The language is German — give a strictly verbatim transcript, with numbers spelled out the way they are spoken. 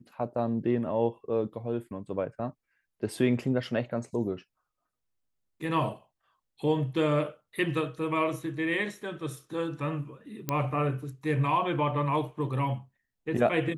hat dann denen auch äh, geholfen und so weiter. Deswegen klingt das schon echt ganz logisch. Genau. Und äh, eben, da, da war das der erste und das, äh, dann war da, das, der Name war dann auch Programm. Jetzt ja. bei dem